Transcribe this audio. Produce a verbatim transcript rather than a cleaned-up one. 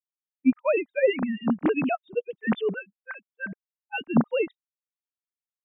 be quite exciting and, and living up to the potential that, that uh, has been placed